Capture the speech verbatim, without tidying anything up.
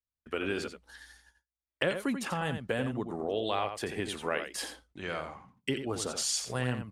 but it isn't. Every time Ben would roll out to his right, yeah, it was a slam